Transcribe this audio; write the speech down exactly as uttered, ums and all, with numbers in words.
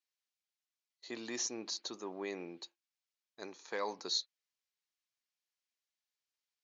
He listened to the wind and felt the